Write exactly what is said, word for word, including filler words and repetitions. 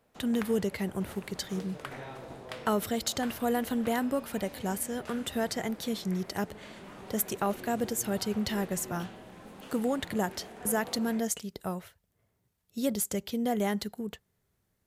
Stunde wurde kein Unfug getrieben. Aufrecht stand Fräulein von Bernburg vor der Klasse und hörte ein Kirchenlied ab, das die Aufgabe des heutigen Tages war. Gewohnt glatt sagte man das Lied auf. Jedes der Kinder lernte gut.